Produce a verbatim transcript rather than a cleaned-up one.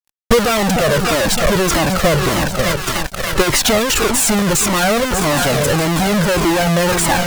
They dined together first. Peters got a club dinner. They exchanged what seemed a smile of intelligence, and then Dean heard the young man accept.